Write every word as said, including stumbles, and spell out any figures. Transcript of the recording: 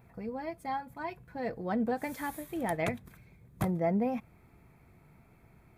exactly what it sounds like. Put one book on top of the other, and then they